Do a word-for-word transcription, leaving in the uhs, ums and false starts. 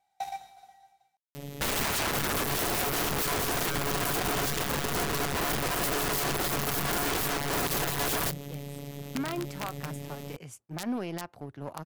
Mein Talkgast heute ist Manuela Brotlo